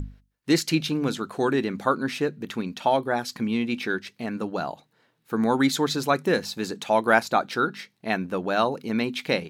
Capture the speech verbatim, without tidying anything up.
This teaching was recorded in partnership between Tallgrass Community Church and The Well. For more resources like this, visit tallgrass dot church and the well m h k